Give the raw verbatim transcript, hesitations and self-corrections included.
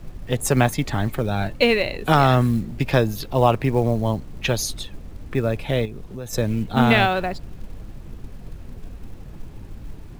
it's a messy time for that. It is. Um, yes. Because a lot of people won't, won't just be like, hey, listen. Uh, no, that's...